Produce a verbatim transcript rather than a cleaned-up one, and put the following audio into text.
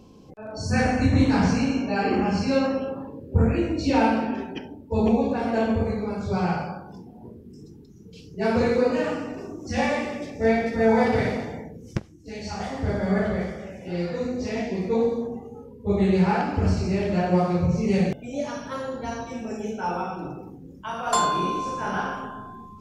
sertifikasi dari hasil perincian pemungutan dan penghitungan suara. Yang berikutnya cek P P W P, cek satu P P W P, yaitu cek untuk pemilihan presiden dan wakil presiden. Ini akan yakin menyita waktu, apalagi sekarang